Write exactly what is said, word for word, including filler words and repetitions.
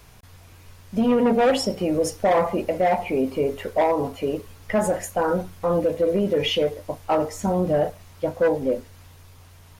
The university was partly evacuated to Almaty, Kazakhstan under the leadership of Alexander Yakovlev.